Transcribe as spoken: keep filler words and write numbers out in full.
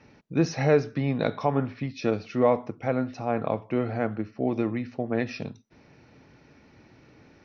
This has been a common feature throughout the Palatine of Durham before the Reformation.